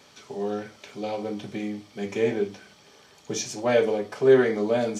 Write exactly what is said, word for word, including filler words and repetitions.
or to allow them to be negated, which is a way of like clearing the lens